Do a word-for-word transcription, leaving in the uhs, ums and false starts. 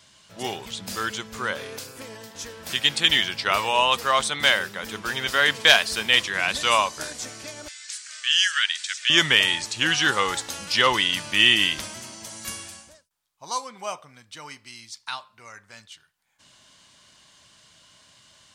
wolves, and birds of prey. He continues to travel all across America to bring you the very best that nature has to offer. Be ready to be amazed. Here's your host, Joey B. Hello and welcome to Joey B's Outdoor Adventure.